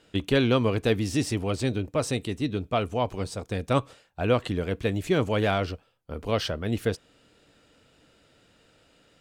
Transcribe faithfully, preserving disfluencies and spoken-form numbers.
lesquels l'homme aurait avisé ses voisins de ne pas s'inquiéter de ne pas le voir pour un certain temps, alors qu'il aurait planifié un voyage. Un proche a manifesté